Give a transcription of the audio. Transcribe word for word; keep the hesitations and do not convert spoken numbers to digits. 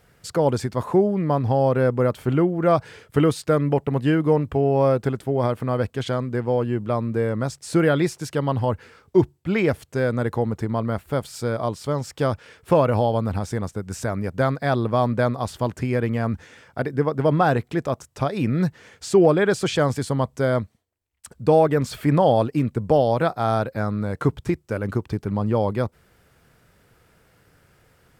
skadesituation. Man har börjat förlora. Förlusten borta mot Djurgården på Tele två här för några veckor sedan, det var ju bland det mest surrealistiska man har upplevt när det kommer till Malmö F F:s allsvenska förehavanden den här senaste decenniet. Den elvan, den asfalteringen, det var, det var märkligt att ta in. Således så känns det som att eh, dagens final inte bara är en kupptitel, en kupptitel man jagat